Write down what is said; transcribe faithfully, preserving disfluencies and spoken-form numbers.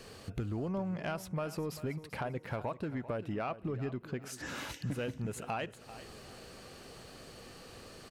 Belohnungen erstmal so. Es winkt keine Karotte wie bei Diablo. Hier, du kriegst ein seltenes Eid.